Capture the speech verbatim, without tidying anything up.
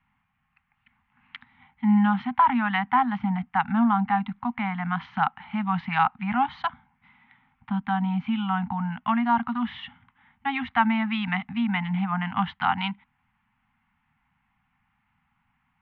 No se tarjoilee tällaisen, että me ollaan käyty kokeilemassa hevosia Virossa. Tota, niin silloin kun oli tarkoitus, no just tämä meidän viime, viimeinen hevonen ostaa, niin